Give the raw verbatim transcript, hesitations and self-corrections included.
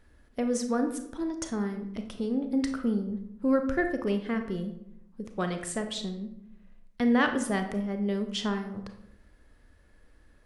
There was once upon a time a king and queen who were perfectly happy, with one exception, and that was that they had no child.